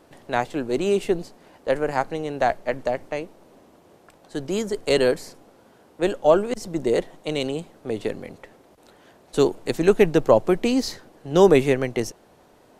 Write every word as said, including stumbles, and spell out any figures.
natural variations that were happening in that at that time. So, these errors will always be there in any measurement. So, if you look at the properties, no measurement is